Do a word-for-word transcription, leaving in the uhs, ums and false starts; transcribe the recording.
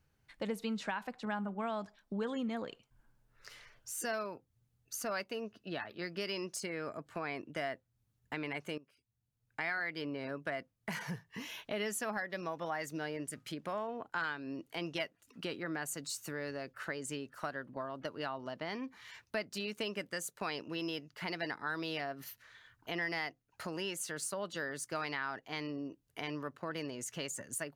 that is being trafficked around the world willy-nilly. So, so I think, yeah, you're getting to a point that, I mean, I think I already knew, but it is so hard to mobilize millions of people um, and get get your message through the crazy, cluttered world that we all live in. But do you think at this point we need kind of an army of internet police or soldiers going out and and reporting these cases? Like,